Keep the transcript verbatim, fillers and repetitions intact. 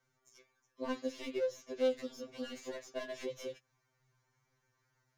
Like the figures, the vehicles and playsets benefited.